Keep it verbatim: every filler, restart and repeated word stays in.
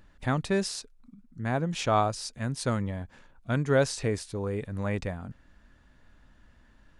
Countess, Madame Schoss, and Sonia undressed hastily and lay down.